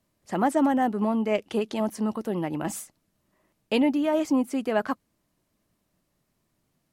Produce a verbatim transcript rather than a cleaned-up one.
さまざまな部門で経験を積むことになります。エヌディーアイエス については